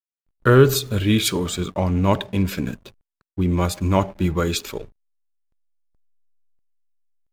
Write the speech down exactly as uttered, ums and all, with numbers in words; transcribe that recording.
Earth's resources are not infinite. We must not be wasteful.